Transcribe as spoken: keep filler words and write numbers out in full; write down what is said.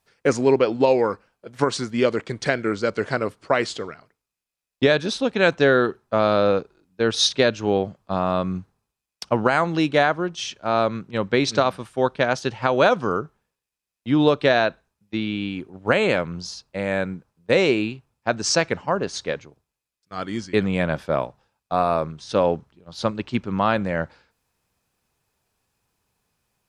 is a little bit lower versus the other contenders that they're kind of priced around. Yeah, just looking at their uh, their schedule, um, around league average, um, you know, based mm-hmm. off of forecasted. However, you look at the Rams, and they have the second hardest schedule. Not easy in the N F L. Um, so, you know, something to keep in mind there.